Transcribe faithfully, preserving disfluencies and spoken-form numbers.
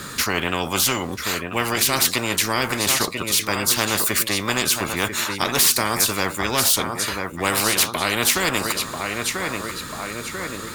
trading over Zoom, whether it's asking your driving instructor to spend ten or fifteen minutes with you at the start of every lesson, whether it's buying a training